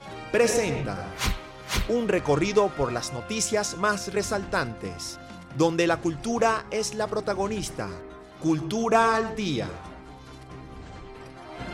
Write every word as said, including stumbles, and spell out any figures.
presenta un recorrido por las noticias más resaltantes, donde la cultura es la protagonista. Cultura al Día.